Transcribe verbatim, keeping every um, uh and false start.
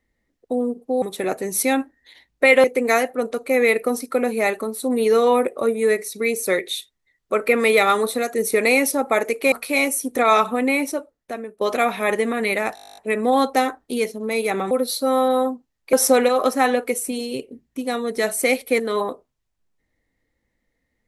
un curso mucho la atención, pero que tenga de pronto que ver con psicología del consumidor o U X Research, porque me llama mucho la atención eso. Aparte que, que si trabajo en eso, también puedo trabajar de manera remota y eso me llama curso. Que solo, o sea, lo que sí, digamos, ya sé es que no.